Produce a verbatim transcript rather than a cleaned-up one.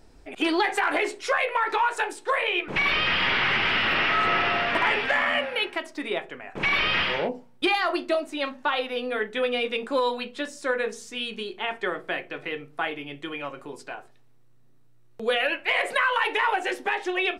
He lets out his trademark awesome scream! And then it cuts to the aftermath. Oh? Yeah, we don't see him fighting or doing anything cool. We just sort of see the after effect of him fighting and doing all the cool stuff. Well, it's not like that was especially important.